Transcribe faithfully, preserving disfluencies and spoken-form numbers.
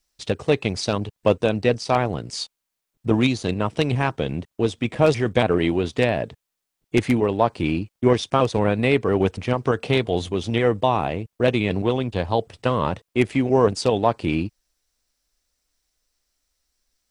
a clicking sound, but then dead silence. The reason nothing happened was because your battery was dead. If you were lucky, your spouse or a neighbor with jumper cables was nearby, ready and willing to help. If you weren't so lucky,